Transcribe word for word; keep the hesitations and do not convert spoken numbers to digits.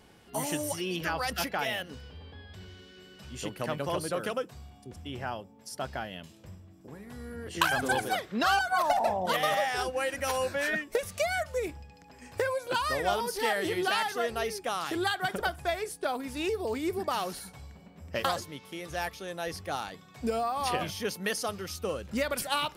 You oh, should see how stuck again. I am. You should don't come me, closer don't kill me, don't kill me. to see how stuck I am. Where is the No! Yeah, way to go, Obi! He scared me! He was lying. Don't let him scare you. He's actually a nice guy. He lied right to my face, though. He's evil. Evil mouse. Hey, trust me, Kian's actually a nice guy. No. He's just misunderstood. Yeah, but it's op